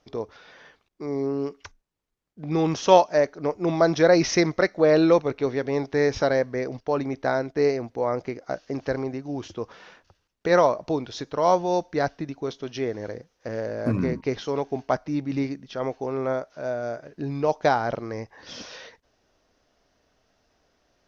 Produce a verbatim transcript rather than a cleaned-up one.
Mm, non so, ecco, no- non mangerei sempre quello perché ovviamente sarebbe un po' limitante e un po' anche a- in termini di gusto. Però, appunto, se trovo piatti di questo genere eh, che, Mm. che sono compatibili, diciamo, con eh, il no carne,